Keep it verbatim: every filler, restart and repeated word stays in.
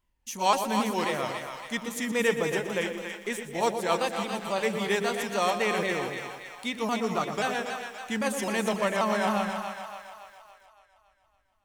ਵਿਸ਼ਵਾਸ ਨਹੀਂ ਹੋ ਰਿਹਾ ਕਿ ਤੁਸੀਂ ਮੇਰੇ ਬਜਟ ਲਈ ਇਸ ਬਹੁਤ ਜ਼ਿਆਦਾ ਕੀਮਤ ਵਾਲੇ ਹੀਰੇ ਦਾ ਸੁਝਾਅ ਦੇ ਰਹੇ ਹੋ। ਕੀ ਤੁਹਾਨੂੰ ਲੱਗਦਾ ਹੈ ਕਿ ਮੈਂ ਸੋਨੇ ਦਾ ਬਣਿਆ ਹੋਇਆ ਹਾਂ?